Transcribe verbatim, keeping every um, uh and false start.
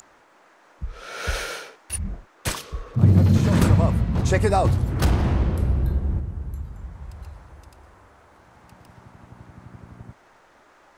I got shots above. Check it out.